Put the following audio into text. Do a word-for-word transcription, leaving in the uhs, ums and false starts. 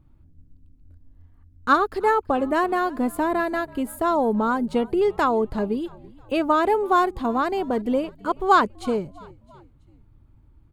આંખના પડદાના ઘસારાના કિસ્સાઓમાં જટિલતાઓ થવી એ વારંવાર થવાને બદલે અપવાદ છે.